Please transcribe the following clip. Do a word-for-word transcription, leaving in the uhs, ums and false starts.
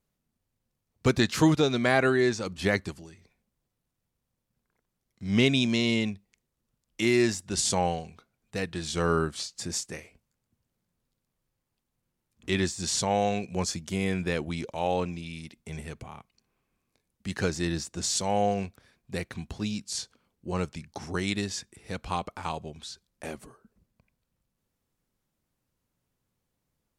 But the truth of the matter is, objectively, Many Men is the song that deserves to stay. It is the song, once again, that we all need in hip-hop, because it is the song that completes one of the greatest hip-hop albums ever.